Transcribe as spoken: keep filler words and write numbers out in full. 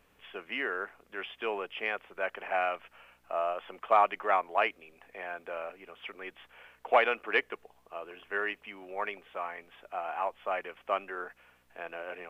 severe, there's still a chance that that could have uh, some cloud-to-ground lightning, and uh, you know certainly it's quite unpredictable. Uh, there's very few warning signs uh, outside of thunder and uh, you know